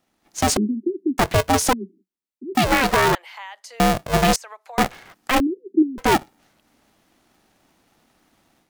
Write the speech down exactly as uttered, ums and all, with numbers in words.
People said everyone had to release the report. I